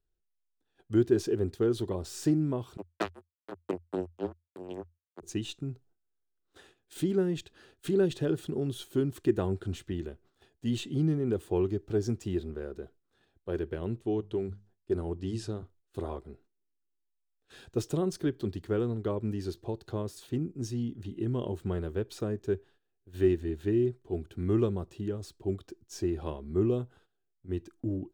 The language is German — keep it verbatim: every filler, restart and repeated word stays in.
Würde es eventuell sogar Sinn machen, verzichten? Vielleicht, vielleicht helfen uns fünf Gedankenspiele, die ich Ihnen in der Folge präsentieren werde, bei der Beantwortung genau dieser Fragen. Das Transkript und die Quellenangaben dieses Podcasts finden Sie wie immer auf meiner Webseite w w w punkt müller matthias punkt c h Müller mit U